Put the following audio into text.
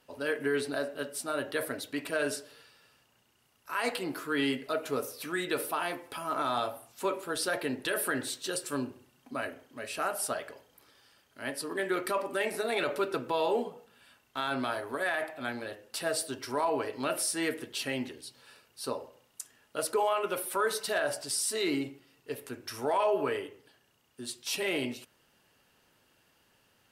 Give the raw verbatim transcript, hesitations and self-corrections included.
Well, there, there's not, that's not a difference, because I can create up to a three to five uh, foot per second difference just from my, my shot cycle. All right, so we're going to do a couple things. Then I'm going to put the bow on my rack and I'm going to test the draw weight, and let's see if it changes. So let's go on to the first test to see if the draw weight is changed.